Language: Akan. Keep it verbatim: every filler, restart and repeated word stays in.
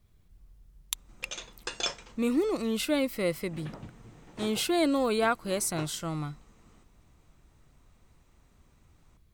Mehunu nhwiren fɛɛfɛ bi. Nhwiren no reyɛ akɔyɛ sɛnsoroma.